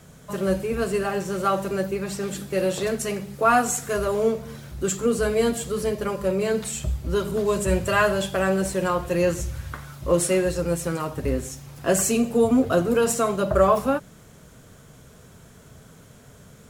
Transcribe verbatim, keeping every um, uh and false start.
Alternativas e dar-lhes as alternativas, temos que ter agentes em quase cada um dos cruzamentos, dos entroncamentos de ruas, entradas para a Nacional treze ou saídas da Nacional treze. Assim como a duração da prova